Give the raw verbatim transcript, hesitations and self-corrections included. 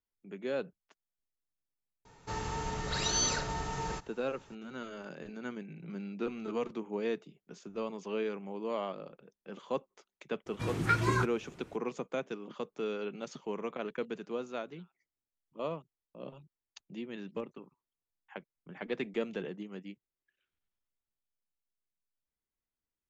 بجد. انت تعرف ان انا ان انا من من ضمن برضه هواياتي، بس ده وانا صغير، موضوع الخط، كتابة الخط. شفت لو شفت الكراسة بتاعت الخط، النسخ والرقعة اللي كانت بتتوزع دي. اه. اه. دي من برضه حاج... من الحاجات الجامدة القديمة دي.